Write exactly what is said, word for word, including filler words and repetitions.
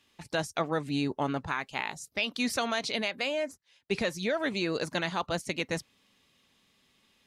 left us a review on the podcast. Thank you so much in advance, because your review is going to help us to get this